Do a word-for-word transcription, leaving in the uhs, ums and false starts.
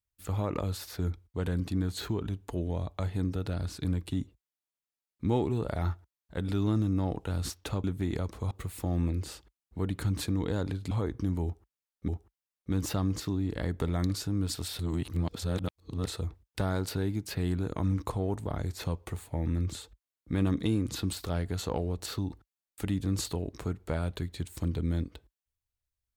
forholder os til, hvordan de naturligt bruger og henter deres energi. Målet er, at lederne når deres topleverer på performance, hvor de kontinuerligt et højt niveau, men samtidig er i balance med sig selv. Der er altså ikke tale om en kortvarig top performance, men om en, som strækker sig over tid, fordi den står på et bæredygtigt fundament.